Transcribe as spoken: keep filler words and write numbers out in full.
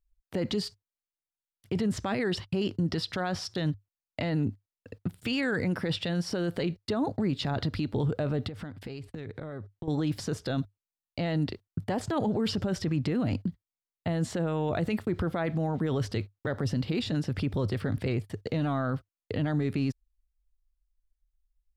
that just, it inspires hate and distrust and, and fear in Christians so that they don't reach out to people who have a different faith or, or belief system. And that's not what we're supposed to be doing. And so I think if we provide more realistic representations of people of different faith in our in our movies,